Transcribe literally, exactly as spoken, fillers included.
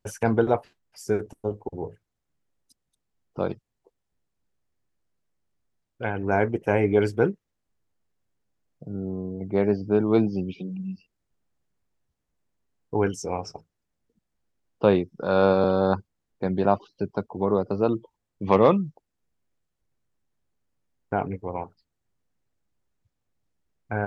بس كان بيلعب في الستة الكبار. طيب. اللاعب بتاعي جاريث بيل. مم، جاريث بيل ويلزي مش انجليزي. ويلز، اه صح. طيب آه كان بيلعب في الستة الكبار واعتزل. فاران. لا مش براعة.